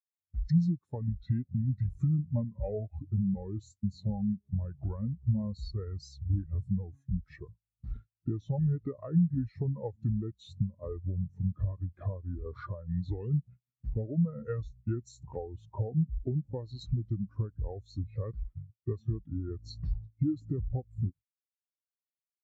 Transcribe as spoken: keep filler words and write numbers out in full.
Diese Qualitäten, die findet man auch im neuesten Song My Grandma Says We Have No Future. Der Song hätte eigentlich schon auf dem letzten Album von Kari Kari erscheinen sollen. Warum er erst jetzt rauskommt und was es mit dem Track auf sich hat, das hört ihr jetzt. Hier ist der Popfit.